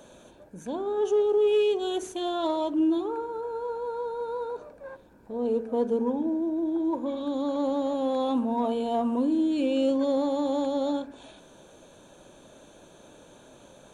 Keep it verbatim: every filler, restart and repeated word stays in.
Зажурилася одна, ой, подруга моя мила,